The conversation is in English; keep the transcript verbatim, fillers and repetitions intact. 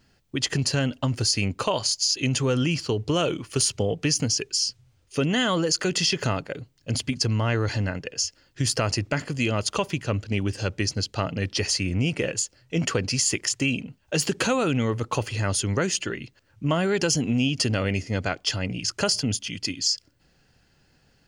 which can turn unforeseen costs into a lethal blow for small businesses. For now, let's go to Chicago and speak to Mayra Hernandez, who started Back of the Arts Coffee Company with her business partner Jesse Iniguez in twenty sixteen. As the co-owner of a coffee house and roastery, Mayra doesn't need to know anything about Chinese customs duties.